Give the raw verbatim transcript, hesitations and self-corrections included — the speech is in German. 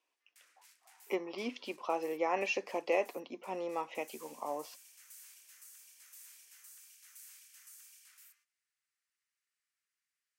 Im lief die brasilianische Kadett- und Ipanema-Fertigung aus.